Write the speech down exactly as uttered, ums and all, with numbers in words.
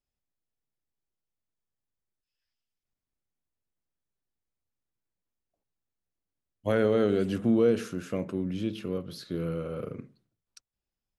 Ouais, ouais, là, du coup, ouais, je, je suis un peu obligé, tu vois, parce que, euh,